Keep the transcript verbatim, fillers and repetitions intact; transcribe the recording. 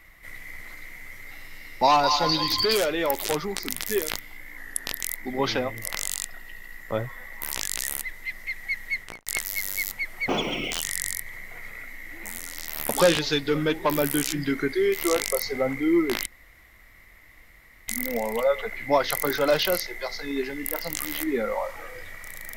Bah, cent mille X P, allez, en trois jours, c'est buté, hein. Au brochet, hein. Ouais. Après, j'essaye de me mettre pas mal de thunes de côté, tu vois, je passais vingt-deux, et puis... Bon, euh, voilà, et puis bon, à chaque fois que je vais à la chasse, il n'y a jamais personne qui me suit, alors...